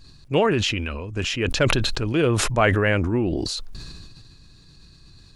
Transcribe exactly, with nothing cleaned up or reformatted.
Nor did she know that she attempted to live by grand rules.